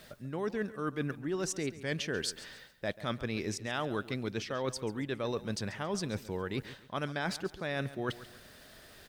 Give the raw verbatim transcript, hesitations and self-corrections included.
Northern Urban Real Estate Ventures. That company is now working with the Charlottesville Redevelopment and Housing Authority on a master plan for